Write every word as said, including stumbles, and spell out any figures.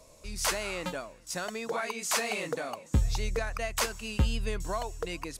You saying though? Tell me why you saying though? She got that cookie, even broke niggas